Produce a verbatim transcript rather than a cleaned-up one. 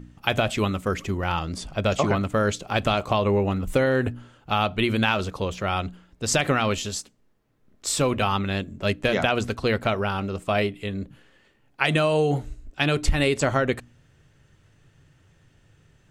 I thought she won the first two rounds. I thought she okay. won the first. I thought Calderwood won the third, uh, but even that was a close round. The second round was just so dominant. Like that, yeah. that was the clear-cut round of the fight. And I know, I know ten eights are hard to